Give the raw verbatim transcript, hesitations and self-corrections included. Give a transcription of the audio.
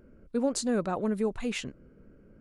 We want to know about one of your patients.